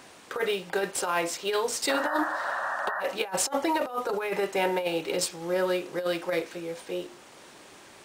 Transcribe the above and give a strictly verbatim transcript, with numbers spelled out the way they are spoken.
pretty good size heels to them. But yeah, something about the way that they're made is really, really great for your feet.